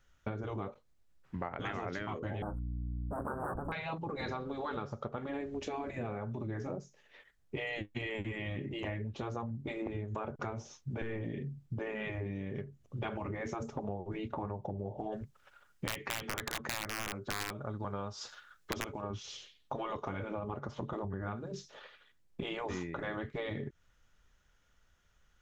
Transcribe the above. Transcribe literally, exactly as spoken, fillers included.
de ese lugar. Vale, La vale, vale. salchipapa. Hay hamburguesas muy buenas. Acá también hay mucha variedad de hamburguesas. Eh, eh, y hay muchas ham- eh, marcas de, de, de hamburguesas como Beacon o como Home, eh, que también creo que van a haber ya algunas, pues algunos como locales de las marcas porque son muy grandes. Y uf, Sí. créeme que